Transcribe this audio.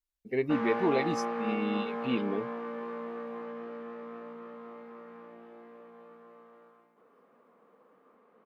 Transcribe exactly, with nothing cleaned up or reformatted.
Incredibile, tu l'hai visti i film?